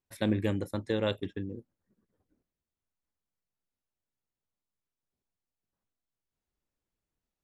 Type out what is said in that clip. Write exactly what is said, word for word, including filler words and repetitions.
الافلام الجامده. فانت ايه رايك في الفيلم ده؟